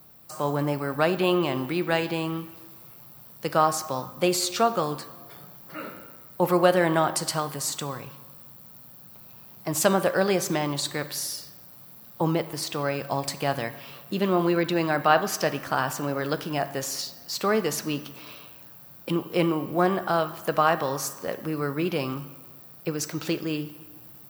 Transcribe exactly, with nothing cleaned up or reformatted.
when they were writing and rewriting the gospel, they struggled over whether or not to tell this story. And some of the earliest manuscripts omit the story altogether. Even when we were doing our Bible study class and we were looking at this story this week, in, in one of the Bibles that we were reading, it was completely